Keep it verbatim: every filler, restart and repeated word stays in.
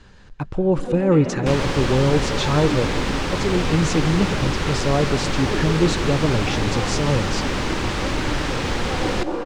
A poor fairy tale of the world's childhood, utterly insignificant beside the stupendous revelations of science.